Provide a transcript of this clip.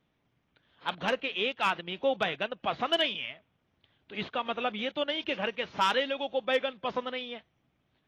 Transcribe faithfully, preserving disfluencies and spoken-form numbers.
अब घर के एक आदमी को बैगन पसंद नहीं है तो इसका मतलब ये तो नहीं कि घर के सारे लोगों को बैगन पसंद नहीं है।